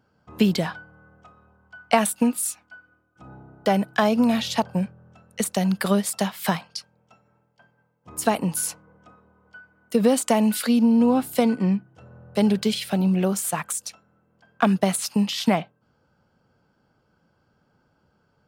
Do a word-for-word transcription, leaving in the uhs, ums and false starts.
Wieder. Erstens, dein eigener Schatten ist dein größter Feind. Zweitens, du wirst deinen Frieden nur finden, wenn du dich von ihm lossagst. Am besten schnell.